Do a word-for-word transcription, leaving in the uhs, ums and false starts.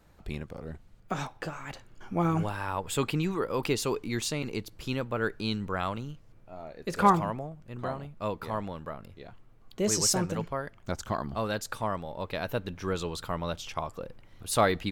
peanut butter. Oh, God. Wow. Wow. So can you... Okay, so you're saying it's peanut butter in brownie? Uh, it's it's caramel. caramel in brownie? Caramel. Oh, caramel yeah. in brownie. Yeah. This Wait, is what's something. That middle part? That's caramel. Oh, that's caramel. Okay, I thought the drizzle was caramel. That's chocolate. Sorry, people.